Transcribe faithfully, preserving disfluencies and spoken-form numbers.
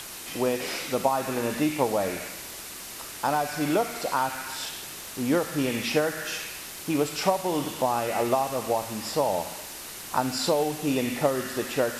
with the Bible in a deeper way. And as he looked at the European church, he was troubled by a lot of what he saw. And so he encouraged the church